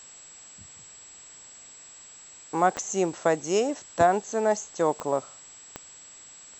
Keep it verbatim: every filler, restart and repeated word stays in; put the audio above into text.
максим фадеев танцы на стеклах